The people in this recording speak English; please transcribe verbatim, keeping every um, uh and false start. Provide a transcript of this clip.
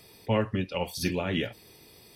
department of Zelaya.